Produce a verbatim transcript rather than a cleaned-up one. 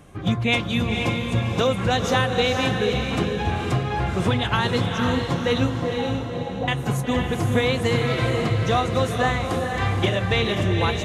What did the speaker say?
You can't use those bloodshot babies, cause when your eyelids droop, they loop. That's the scoop, it's crazy. Jaws go slang, get a bailiff to watch